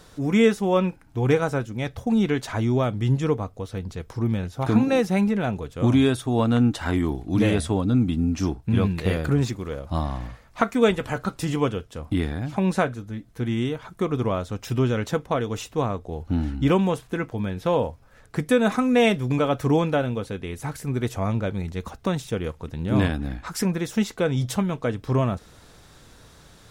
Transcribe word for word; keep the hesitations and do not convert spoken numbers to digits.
우리의 소원 노래 가사 중에 통일을 자유와 민주로 바꿔서 이제 부르면서 학내에서 행진을 한 거죠. 우리의 소원은 자유, 우리의 네. 소원은 민주 이렇게 음, 네, 그런 식으로요. 아. 학교가 이제 발칵 뒤집어졌죠. 예. 형사들이 학교로 들어와서 주도자를 체포하려고 시도하고 음. 이런 모습들을 보면서 그때는 학내에 누군가가 들어온다는 것에 대해서 학생들의 저항감이 굉장히 컸던 시절이었거든요. 네네. 학생들이 순식간에 이천 명까지 불어났어요.